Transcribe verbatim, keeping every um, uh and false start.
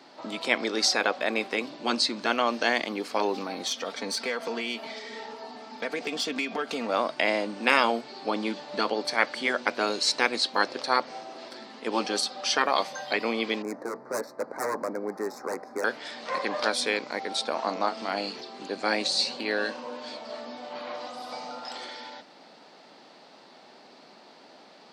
You can't really set up anything. Once you've done all that and you followed my instructions carefully, everything should be working well. And now, when you double tap here at the status bar at the top, it will just shut off. I don't even need to press the power button, which is right here. I can press it. I can still unlock my device here.